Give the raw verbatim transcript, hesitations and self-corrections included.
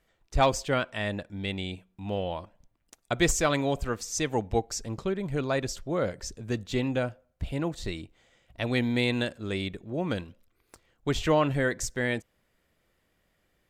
Telstra, and many more. A best-selling author of several books, including her latest works, The Gender Penalty and When Men Lead Women, which draw on her experience